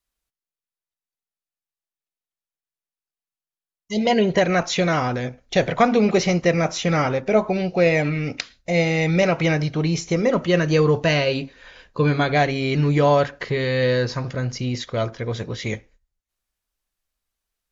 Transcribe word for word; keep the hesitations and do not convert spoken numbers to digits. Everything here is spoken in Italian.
È meno internazionale, cioè per quanto comunque sia internazionale, però comunque mh, è meno piena di turisti, è meno piena di europei, come magari New York, eh, San Francisco e altre cose così.